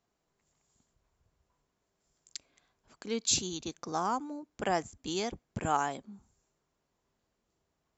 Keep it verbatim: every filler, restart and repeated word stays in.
включи рекламу про сберпрайм